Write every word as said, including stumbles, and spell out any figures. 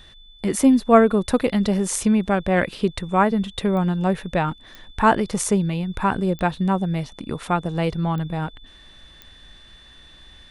It seems Warrigal took it into his semi-barbaric head to ride into Turon and loaf about, partly to see me and partly about another matter that your father laid him on about.